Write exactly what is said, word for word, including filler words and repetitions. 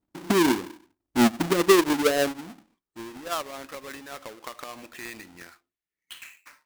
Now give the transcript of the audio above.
okugaba obuyambi eri abantu abalina akawuka ka mukenenya.